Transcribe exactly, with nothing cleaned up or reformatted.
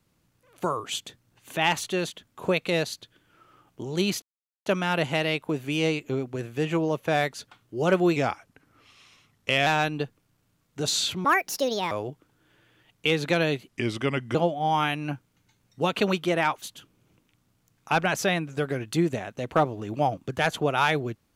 first. Fastest, quickest, least amount of headache with V A with visual effects. What have we got? And the Smart Studio is gonna is gonna go on. What can we get out? I'm not saying that they're going to do that. They probably won't, but that's what I would